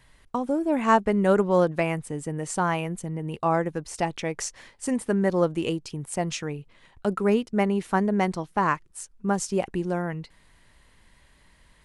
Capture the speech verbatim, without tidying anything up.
Although there have been notable advances in the science and in the art of obstetrics since the middle of the eighteenth century, a great many fundamental facts must yet be learned.